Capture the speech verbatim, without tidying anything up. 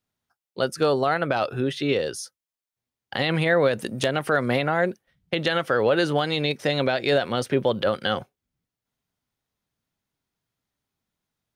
Let's go learn about who she is. I am here with Jennifer Maynard. Hey, Jennifer, what is one unique thing about you that most people don't know?